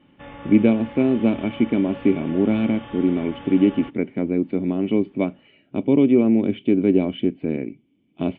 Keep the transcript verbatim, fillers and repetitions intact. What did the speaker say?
Vydala sa za Ašika Masiha Murára, ktorý mal už tri deti z predchádzajúceho manželstva a porodila mu ešte dve ďalšie céry. A